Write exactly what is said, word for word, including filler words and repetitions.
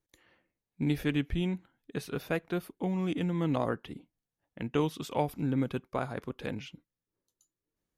Nifedipine is effective only in a minority, and dose is often limited by hypotension.